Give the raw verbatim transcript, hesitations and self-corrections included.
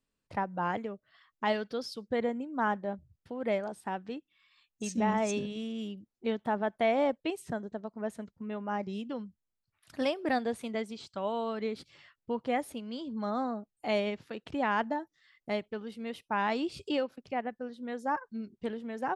trabalho, aí eu tô super animada por ela, sabe? E Sim, sim. daí eu tava até pensando, eu tava conversando com meu marido, lembrando assim das histórias, porque assim, minha irmã eh, foi criada eh, pelos meus pais e eu fui criada pelos meus, a- hum, pelos meus